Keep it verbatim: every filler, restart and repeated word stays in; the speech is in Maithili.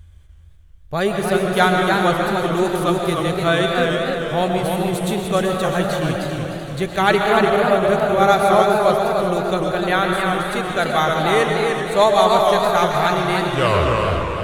पैघ संख्या में उपस्थित लोक सबके देखैत हम ई सुनिश्चित करय चाहैत छी जे कार्यक्रम प्रबंधक द्वारा सब उपस्थित लोकक कल्याण सुनिश्चित करबाक लेल सब आवश्यक सावधानी लेल जाय।